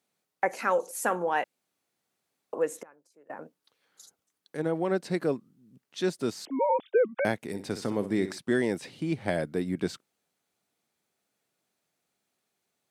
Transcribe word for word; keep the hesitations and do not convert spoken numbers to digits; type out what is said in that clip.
account somewhat what was done to them. And I want to take a just a back into some of the experience he had that you described.